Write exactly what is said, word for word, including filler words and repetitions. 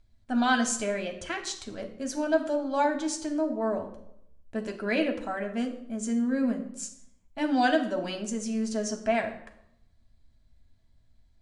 The monastery attached to it is one of the largest in the world, but the greater part of it is in ruins, and one of the wings is used as a barrack.